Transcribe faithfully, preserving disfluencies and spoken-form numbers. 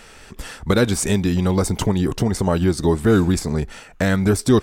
But that just ended, you know, less than twenty, twenty some odd years ago, very recently. And they're still